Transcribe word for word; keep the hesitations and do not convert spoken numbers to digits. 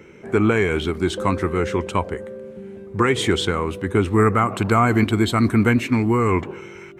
The layers of this controversial topic. Brace yourselves, because we're about to dive into this unconventional world